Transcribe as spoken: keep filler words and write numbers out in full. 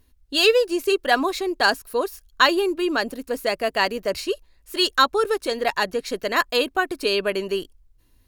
AVGC promotion task force I and B మంత్రిత్వ శాఖ కార్యదర్శి శ్రీ అపూర్వ చంద్ర అధ్యక్షతన ఏర్పాటు చేయబడింది.